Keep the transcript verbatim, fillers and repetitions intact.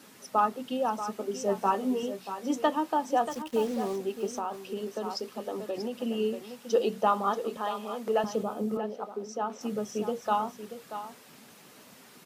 इस पार्टी की आसिफ अली जरदारी ने जिस तरह का सियासी खेल नोंदे के साथ खेलकर उसे खत्म करने के लिए जो इकदामात उठाए हैं, बिलाशुबा उन्होंने अपनी सियासी बसीरत का